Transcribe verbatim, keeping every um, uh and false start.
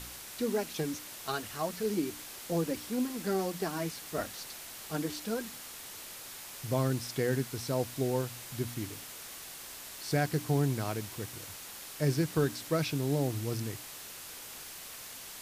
Directions on how to leave, or the human girl dies first. Understood? Barnes stared at the cell floor, defeated. Sakakorn nodded quickly, as if her expression alone wasn't enough.